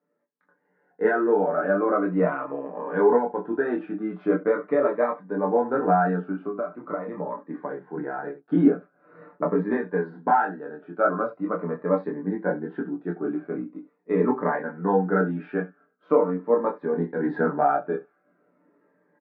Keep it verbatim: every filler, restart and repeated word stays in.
E allora, e allora vediamo, Europa Today ci dice perché la gaffe della von der Leyen sui soldati ucraini morti fa infuriare Kiev. La Presidente sbaglia nel citare una stima che metteva assieme i militari deceduti e quelli feriti e l'Ucraina non gradisce. Sono informazioni riservate.